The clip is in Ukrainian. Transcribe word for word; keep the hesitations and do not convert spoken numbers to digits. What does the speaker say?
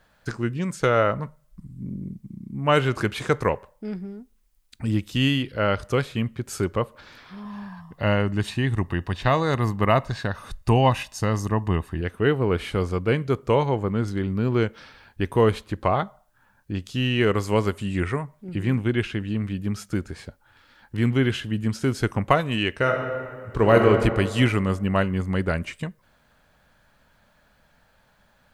Циклодін – це ну, майже такий психотроп, угу. який е, хтось їм підсипав е, для всієї групи. І почали розбиратися, хто ж це зробив. І як виявилося, що за день до того вони звільнили якогось тіпа, який розвозив їжу, угу. і він вирішив їм відімститися. Він вирішив відімститися компанії, яка провайдила типу, їжу на знімальні з майданчиків.